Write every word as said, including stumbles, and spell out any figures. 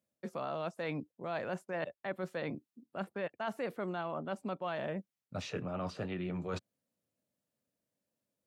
profile, I think, right, that's it, everything. That's it. That's it from now on. That's my bio. That's it, man. I'll send you the invoice.